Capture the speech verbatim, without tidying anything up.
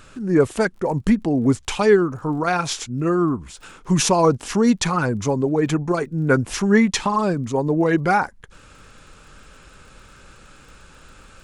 the effect on people with tired, harassed nerves, who saw it three times on the way to Brighton and three times on the way back.